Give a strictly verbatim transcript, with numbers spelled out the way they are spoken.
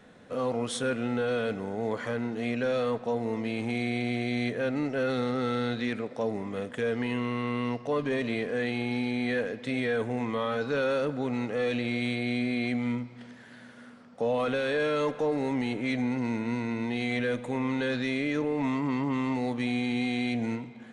أرسلنا نوحا إلى قومه أن أنذر قومك من قبل أن يأتيهم عذاب أليم قال يا قوم إني لكم نذير مبين